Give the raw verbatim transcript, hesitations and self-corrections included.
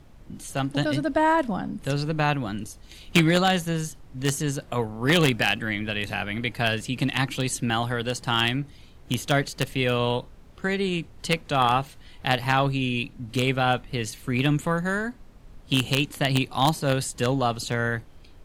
something. But those are the bad ones. Those are the bad ones. He realizes this is a really bad dream that he's having because he can actually smell her this time. He starts to feel pretty ticked off at how he gave up his freedom for her. He hates that he also still loves her.